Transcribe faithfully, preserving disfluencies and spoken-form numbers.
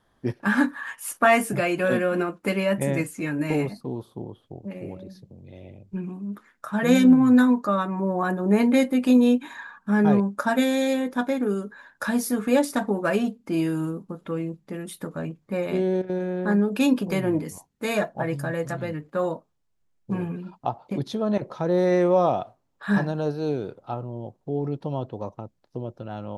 で、あ、スパイスがいろいろ乗ってるやつでね、すよね。そうそうそうそう、そうでえすよね。ーうん、カレーもうん。なんかもうあの年齢的にあはい。のカレー食べる回数増やした方がいいっていうことを言ってる人がいえて、あー、の元気出るんそうなんだ。あ、ですって、やっぱりカレー食べ本当に。ると。うそう。ん。あ、うで、ちはね、カレーは必はい。ず、あの、ホールトマトがカットトマトのあの、